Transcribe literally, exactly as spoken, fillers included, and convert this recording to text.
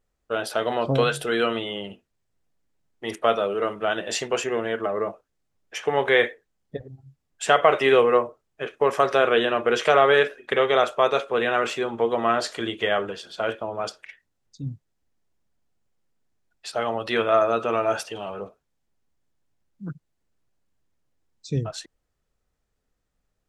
En plan, está como todo Joder. destruido mi, mis patas, bro. En plan, es imposible unirla, bro. Es como que se ha partido, bro. Es por falta de relleno, pero es que a la vez creo que las patas podrían haber sido un poco más cliqueables, ¿sabes? Como más. Sí. Está como, tío, da, da toda la lástima, bro. Sí. Así.